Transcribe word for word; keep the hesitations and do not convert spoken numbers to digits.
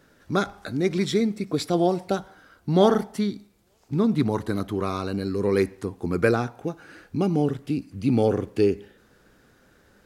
Ma negligenti questa volta, morti non di morte naturale nel loro letto, come Belacqua, ma morti di morte